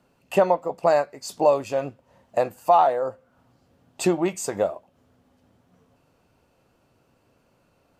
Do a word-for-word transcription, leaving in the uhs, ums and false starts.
chemical plant explosion and fire two weeks ago.